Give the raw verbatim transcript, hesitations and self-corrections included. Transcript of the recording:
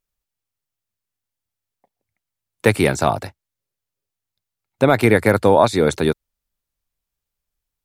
Tekijän saate. Tämä kirja kertoo asioista,